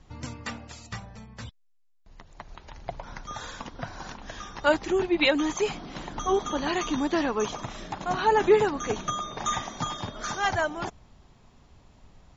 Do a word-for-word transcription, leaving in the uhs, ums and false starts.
ترور بیبي او نازي او په لاره کې مه دروئ، هله بیړه وکئ. ښه ده مور